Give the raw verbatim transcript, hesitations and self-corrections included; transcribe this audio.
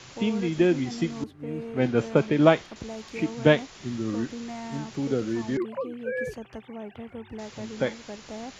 Team leader received good news when the satellite hit back in the into the radio. ये किस हद तक white head और black head करता है